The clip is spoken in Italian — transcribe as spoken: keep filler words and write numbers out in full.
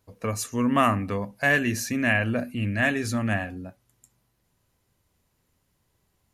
trasformando Alice in Hell in Alison Hell.